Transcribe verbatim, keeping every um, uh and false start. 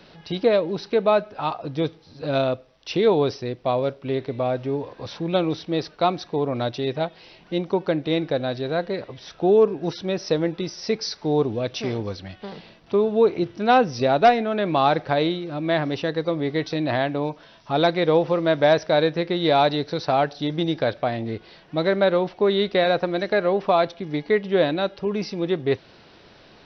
ठीक है। उसके बाद जो छः ओवर से पावर प्ले के बाद जो असूलन उसमें कम स्कोर होना चाहिए था, इनको कंटेन करना चाहिए था कि स्कोर उसमें छिहत्तर स्कोर हुआ छः ओवर्स में, तो वो इतना ज़्यादा इन्होंने मार खाई। मैं हमेशा कहता हूँ विकेट्स इन हैंड हो, हालांकि रऊफ़ और मैं बहस कर रहे थे कि ये आज एक सौ साठ ये भी नहीं कर पाएंगे, मगर मैं रऊफ़ को यही कह रहा था, मैंने कहा रऊफ़ आज की विकेट जो है ना थोड़ी सी मुझे बेहतर